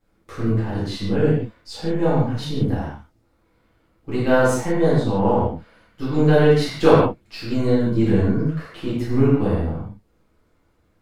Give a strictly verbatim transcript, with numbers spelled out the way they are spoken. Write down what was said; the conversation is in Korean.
깊은 가르침을 설명하십니다. 우리가 살면서 누군가를 직접 죽이는 일은 극히 드물 거예요.